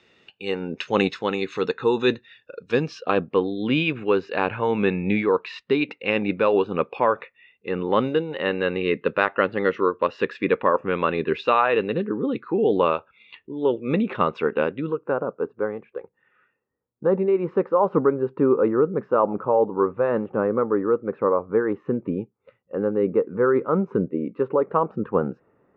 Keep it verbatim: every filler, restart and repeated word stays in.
in twenty twenty for the COVID. Vince, I believe, was at home in New York State. Andy Bell was in a park in London, and then he, the background singers were about six feet apart from him on either side, and they did a really cool uh, little mini concert. Uh, do look that up. It's very interesting. nineteen eighty-six also brings us to a Eurythmics album called Revenge. Now, you remember Eurythmics start off very synthy, and then they get very unsynthy, just like Thompson Twins.